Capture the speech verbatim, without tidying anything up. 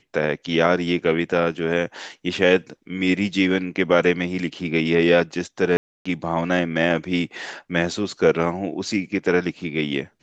लगता है कि यार ये कविता जो है ये शायद मेरी जीवन के बारे में ही लिखी गई है, या जिस तरह की भावनाएं मैं अभी महसूस कर रहा हूँ उसी की तरह लिखी गई है।